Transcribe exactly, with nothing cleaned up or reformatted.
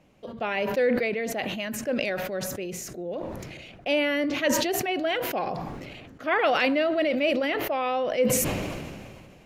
by third graders at Hanscom Air Force Space School and has just made landfall. Carl, I know when it made landfall, it's